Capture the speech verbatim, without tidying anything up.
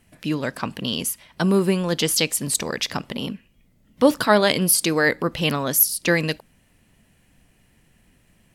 Buehler Companies, a moving logistics and storage company. Both Carla and Stuart were panelists during the